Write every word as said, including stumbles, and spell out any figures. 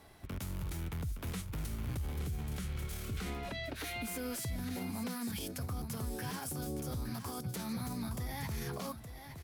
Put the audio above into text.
見通しのままの一言がずっと残ったままで